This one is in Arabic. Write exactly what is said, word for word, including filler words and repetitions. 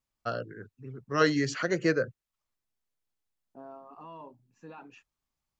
ريس حاجة كده. اه آه، بس لا مش